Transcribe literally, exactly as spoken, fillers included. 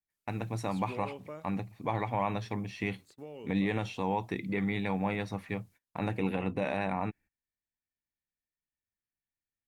عندك مثلا بحر أحمر، Svuota. عندك البحر الأحمر، عندك شرم الشيخ مليانة Svuota. شواطئ جميلة ومية صافية. عندك الغردقة،